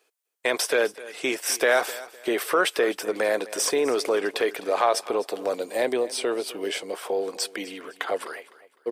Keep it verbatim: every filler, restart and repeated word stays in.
Hampstead Heath staff gave first aid to the man at the scene and was later taken to the hospital to London Ambulance Service. We wish him a full and speedy recovery.